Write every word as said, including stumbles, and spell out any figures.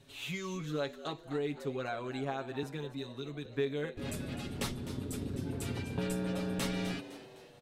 huge like upgrade to what I already have. It is going to be a little bit bigger.